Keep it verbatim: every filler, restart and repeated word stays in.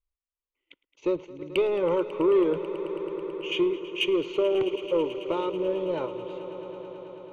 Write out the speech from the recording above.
Since the beginning of her career, she, she has sold over five million albums.